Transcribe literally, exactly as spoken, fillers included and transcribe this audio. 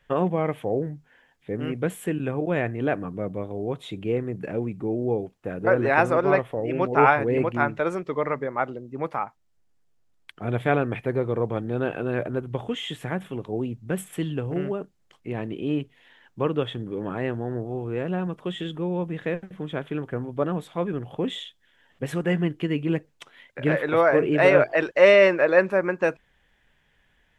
اه بعرف اعوم فاهمني، مم. بس اللي هو يعني لا ما ب- بغوطش جامد قوي جوه وبتاع ده، يعني لكن عايز انا اقول لك بعرف دي اعوم واروح متعة، دي متعة، واجي. انت لازم تجرب يا معلم، دي متعة. انا فعلا محتاج اجربها، ان انا انا انا بخش ساعات في الغويط، بس اللي مم. هو يعني ايه، برضو عشان بيبقى معايا ماما وبابا، يا لا ما تخشش جوه بيخاف ومش عارف ايه، لما كان ببقى انا واصحابي بنخش، بس هو دايما كده يجيلك يجيلك اللي هو افكار انت، ايه ايوه بقى. الان الان فاهم انت.